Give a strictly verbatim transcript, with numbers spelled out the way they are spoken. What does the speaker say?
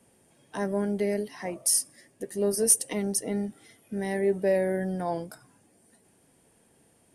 Avondale Heights, the closest, ends in Maribyrnong.